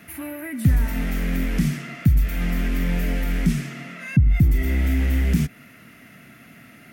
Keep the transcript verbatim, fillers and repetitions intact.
For a drive.